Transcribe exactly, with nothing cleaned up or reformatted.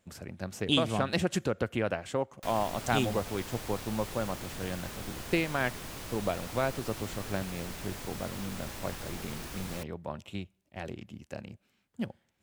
szerintem szép így lassan. Van. És a csütörtöki adások, a, a támogatói csoportunkban folyamatosan jönnek az új témák, próbálunk változatosak lenni, úgyhogy próbálunk mindenfajta igényt minél jobban kielégíteni. Jó.